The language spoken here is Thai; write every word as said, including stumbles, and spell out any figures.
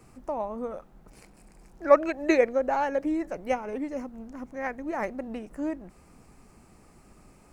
ต่อเหอะลดเงินเดือนก็ได้แล้วพี่สัญญาเลยพี่จะทำทำงานทุกอย่างให้มันดีขึ้น